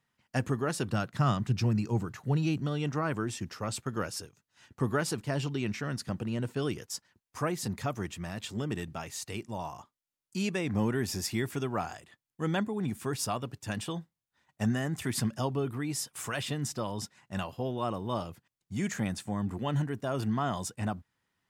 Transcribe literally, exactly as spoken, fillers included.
at Progressive dot com to join the over twenty-eight million drivers who trust Progressive. Progressive Casualty Insurance Company and Affiliates. Price and coverage match limited by state law. eBay Motors is here for the ride. Remember when you first saw the potential? And then through some elbow grease, fresh installs, and a whole lot of love, you transformed one hundred thousand miles and a